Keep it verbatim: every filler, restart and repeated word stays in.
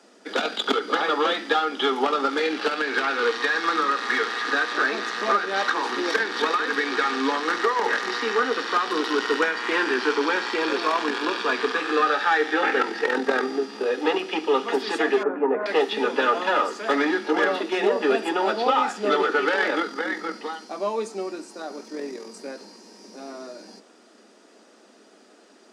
That's good. Bring them right down to one of the main turnings, either at Denman or at Butte. That's right. Well, that's common sense. Well, it should have been done long ago. You see, one of the problems with the West End is that the West End has always looked like a big lot of high buildings, and um, the, many people have considered it to be an extension of downtown. And used to once you get into it, you know it's not. It was a very good, very good plan. I've always noticed that with radios, that uh,